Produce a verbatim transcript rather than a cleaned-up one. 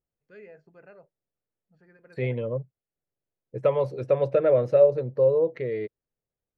historia, es súper raro. No sé qué te parece a Sí, ti. ¿no? Estamos, estamos tan avanzados en todo que